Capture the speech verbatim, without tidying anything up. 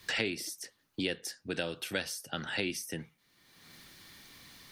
Haste, yet without rest and hasting.